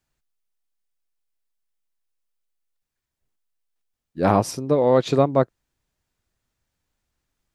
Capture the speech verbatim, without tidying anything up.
Ya aslında o açıdan bak